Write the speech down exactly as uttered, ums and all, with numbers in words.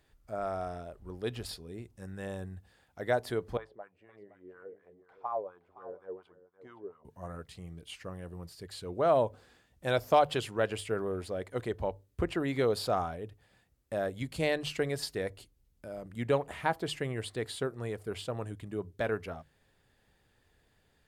uh, religiously. And then I got to a place my junior year in college where there was a guru on our team that strung everyone's sticks so well. And a thought just registered where it was like, okay, Paul, put your ego aside. Uh, you can string a stick. Um, you don't have to string your stick, certainly if there's someone who can do a better job.